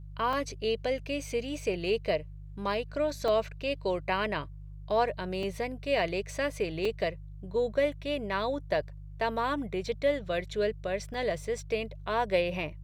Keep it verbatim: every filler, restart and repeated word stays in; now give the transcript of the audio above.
आज एपल के सिरी से लेकर, माइक्रोसॉफ़्ट के कोर्टाना, और अमेज़न के अलेक्सा से लेकर, गूगल के नाऊ तक, तमाम डिजिटल वर्चुअल पर्सनल असिस्टेंट आ गए हैं.